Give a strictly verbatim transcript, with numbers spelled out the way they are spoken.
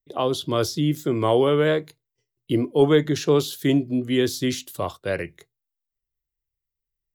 aus massivem Mauerwerk. Im Obergeschoss finden wir Sichtfachwerk.